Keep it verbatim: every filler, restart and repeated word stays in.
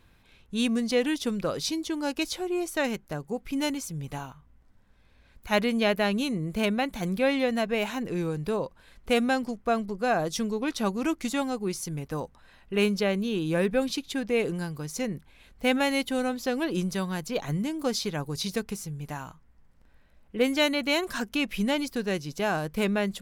이 문제를 좀 더 신중하게 처리했어야 했다고 비난했습니다. 다른 야당인 대만 단결연합의 한 의원도 대만 국방부가 중국을 적으로 규정하고 있음에도 렌잔이 열병식 초대에 응한 것은 대만의 존엄성을 인정하지 않는 것이라고 지적했습니다. 렌잔에 대한 각계의 비난이 쏟아지자 대만